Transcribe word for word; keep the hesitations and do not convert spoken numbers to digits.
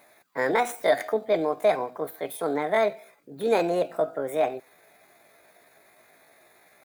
Un master complémentaire en construction navale d'une année est proposé à